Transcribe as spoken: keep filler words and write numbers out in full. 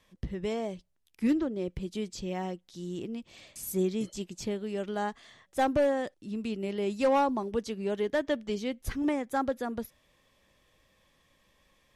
pepe gyundone peju cheaki ini seri jig chegu yorla zamba imbi nele yawa mangbo jig yore da dab deje changme zamba zamba